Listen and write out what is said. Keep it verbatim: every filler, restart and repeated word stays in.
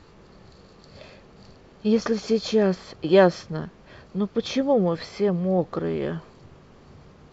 Если сейчас ясно, но почему мы все мокрые?